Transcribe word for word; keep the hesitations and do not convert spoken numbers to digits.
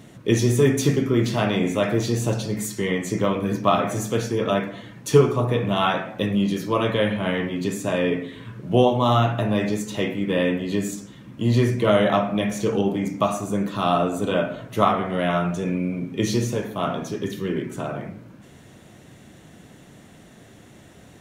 it's just like typically Chinese. Like, it's just such an experience to go on those bikes, especially at like two o'clock at night, and you just want to go home. You just say Walmart, and they just take you there, and you just you just go up next to all these buses and cars that are driving around, and it's just so fun. It's it's really exciting.